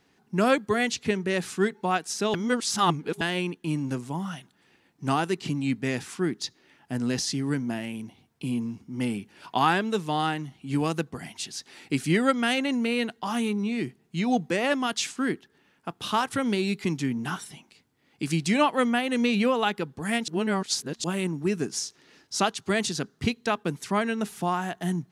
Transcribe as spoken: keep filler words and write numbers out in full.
No branch can bear fruit by itself. Some remain in the vine. Neither can you bear fruit unless you remain in me. I am the vine, you are the branches. If you remain in me and I in you, you will bear much fruit. Apart from me, you can do nothing. If you do not remain in me, you are like a branch that way and withers. Such branches are picked up and thrown in the fire and